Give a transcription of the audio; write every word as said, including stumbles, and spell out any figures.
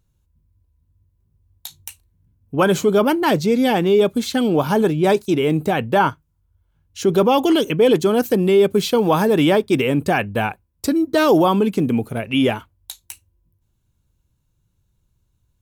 Wane shugaban Najeriya ne ya fi shan wahalar yaƙi da 'yan ta'adda? Shugaba Goodluck Ebele Jonathan ne ya fi shan wahalar yaƙi da 'yan ta'adda tun dawowa mulkin dimokuraɗiyya.